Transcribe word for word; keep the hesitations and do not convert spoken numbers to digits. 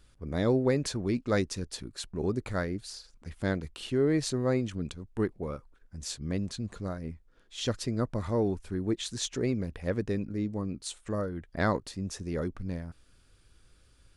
When they all went a week later to explore the caves, they found a curious arrangement of brickwork and cement and clay, shutting up a hole through which the stream had evidently once flowed out into the open air.